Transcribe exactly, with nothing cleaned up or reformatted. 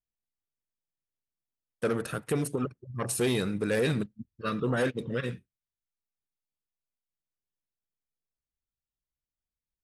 كانوا بيتحكموا في كل حاجة حرفيا بالعلم، كان عندهم علم كمان.